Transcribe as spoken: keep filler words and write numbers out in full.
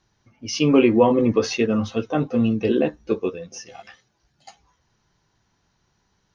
I singoli uomini possiedono soltanto un intelletto potenziale.